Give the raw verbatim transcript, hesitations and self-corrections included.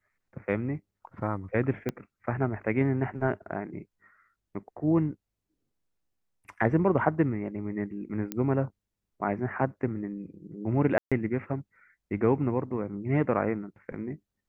انت فاهمني؟ فاهمك. هي دي الفكره، فاحنا محتاجين ان احنا يعني نكون عايزين برضو حد من يعني من ال... من الزملاء، وعايزين حد من الجمهور الاهلي اللي بيفهم يجاوبنا برضو، يعني مين هيقدر علينا؟ انت فاهمني؟